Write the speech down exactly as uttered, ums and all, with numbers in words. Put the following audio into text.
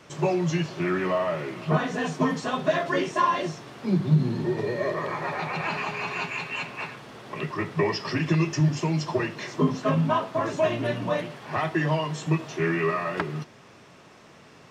Bonesy serial eyes. Price has spooks of every size. When the crypt doors creak and the tombstones quake, spooks come up for swing and wake. Happy haunts materialize.